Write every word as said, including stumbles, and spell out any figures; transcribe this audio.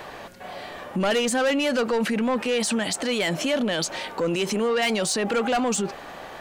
María Isabel Nieto confirmó que es una estrella en ciernes. Con diecinueve años se proclamó su